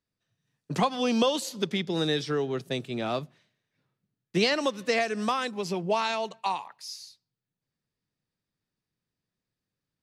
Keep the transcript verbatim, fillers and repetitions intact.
And probably most of the people in Israel were thinking of, the animal that they had in mind was a wild ox.